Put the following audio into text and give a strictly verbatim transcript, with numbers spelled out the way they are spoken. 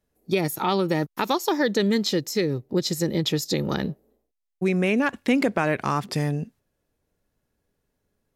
Yes, all of that. I've also heard dementia too, which is an interesting one. We may not think about it often,